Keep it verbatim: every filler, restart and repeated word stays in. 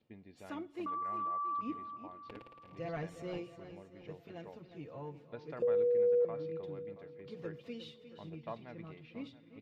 been designed something, from the ground up to be responsive and dare I say with more visual the philanthropy control. Of Let's start by looking at the classical web interface first. Fish, on the top navigation,